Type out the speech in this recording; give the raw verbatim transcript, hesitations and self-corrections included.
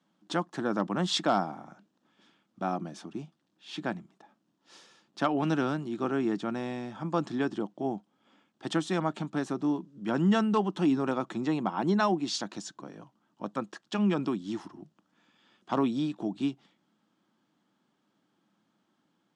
쩍 들여다보는 시간, 마음의 소리 시간입니다. 자, 오늘은 이거를 예전에 한번 들려드렸고 배철수의 음악 캠프에서도 몇 년도부터 이 노래가 굉장히 많이 나오기 시작했을 거예요. 어떤 특정 연도 이후로. 바로 이 곡이